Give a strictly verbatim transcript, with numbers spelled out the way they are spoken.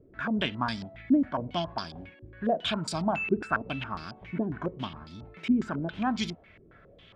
ทำได้ไหมในตอนต่อไปและท่านสามารถปรึกษาปัญหาด้านกฎหมายที่สำนักงานยุติ